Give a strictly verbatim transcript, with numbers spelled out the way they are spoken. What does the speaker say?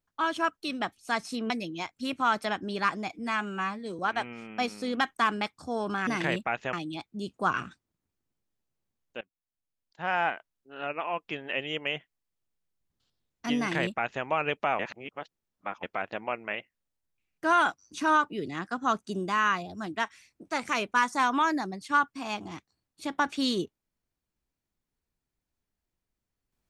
อ้อชอบกินแบบซาชิมิมันอย่างเงี้ยพี่พอจะแบบมีร้านแนะนำมะหรือว่าอืแบบไปซื้อแบบมตามแมคโครมาไหนไข่ปลาแซลอะไรเงี้ยดีกว่าแต่ถ้าแล้วน้องอ้อกินไอ้นี่ไหมกินอันไหนไข่ปลาแซลมอนหรือเปล่าอย่างนี้ว่าปลาไข่ปลาแซลมอนไหมก็ชอบอยู่นะก็พอกินได้อะเหมือนกับแต่ไข่ปลาแซลมอนอ่ะมันชอบแพงอ่ะใช่ปะพี่